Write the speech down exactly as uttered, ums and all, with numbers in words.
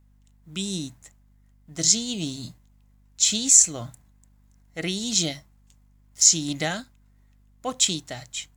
být, dříví, číslo, rýže, třída, počítač.